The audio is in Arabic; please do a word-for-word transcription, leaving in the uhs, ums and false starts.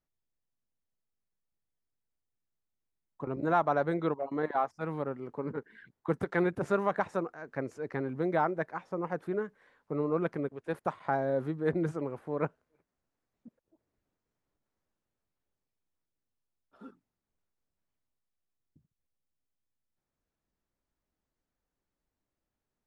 كنا بنلعب على بنج أربعمية على السيرفر اللي كنا كنت كان انت سيرفرك احسن، كان كان البنج عندك احسن واحد فينا. كنا بنقول لك انك بتفتح في بي ان سنغافورة.